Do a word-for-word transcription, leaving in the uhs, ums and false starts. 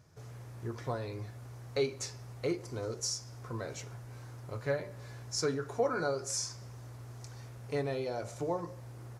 you're playing eight eighth notes per measure. Okay, so your quarter notes in a uh, four